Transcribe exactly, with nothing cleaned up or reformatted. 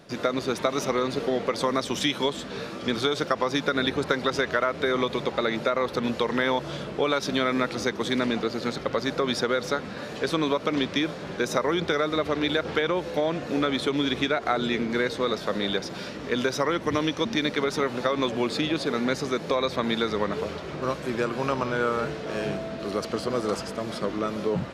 Necesitándose estar desarrollándose como personas, sus hijos, mientras ellos se capacitan, el hijo está en clase de karate, o el otro toca la guitarra, o está en un torneo, o la señora en una clase de cocina mientras el señor se capacita, o viceversa. Eso nos va a permitir desarrollo integral de la familia, pero con una visión muy dirigida al ingreso de las familias. El desarrollo económico tiene que verse reflejado en los bolsillos y en las mesas de todas las familias de Guanajuato. Bueno, y de alguna manera, eh, pues las personas de las que estamos hablando